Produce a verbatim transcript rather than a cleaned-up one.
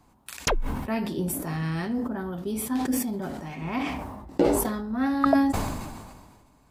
Ragi instan kurang lebih satu sendok teh sama